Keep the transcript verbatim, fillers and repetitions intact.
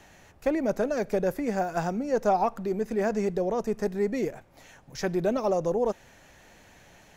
كلمة أكد فيها أهمية عقد مثل هذه الدورات التدريبية، مشددا على ضرورة